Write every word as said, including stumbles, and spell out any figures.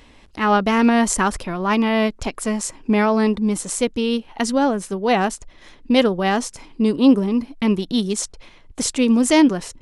Alabama, South Carolina, Texas, Maryland, Mississippi, as well as the West, Middle West, New England, and the East, the stream was endless.